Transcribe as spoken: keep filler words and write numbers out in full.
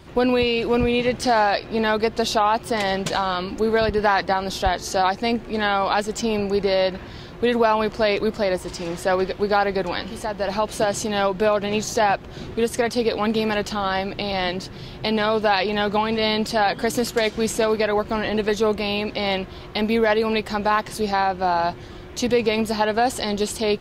When we when we needed to, you know, get the shots, and um, we really did that down the stretch. So I think, you know, as a team, we did we did well, and we played we played as a team. So we we got a good win. He said that it helps us, you know, build in each step. We just got to take it one game at a time, and and know that, you know, going into Christmas break, we still we got to work on an individual game and and be ready when we come back, because we have uh, two big games ahead of us, and just take